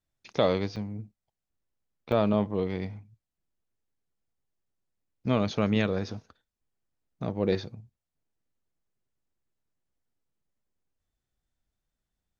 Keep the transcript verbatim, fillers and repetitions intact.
Claro, que se... Claro, no, porque... No, no, es una mierda eso. No, por eso.